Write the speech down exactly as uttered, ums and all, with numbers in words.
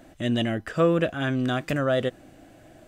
And then our code, I'm not going to write it.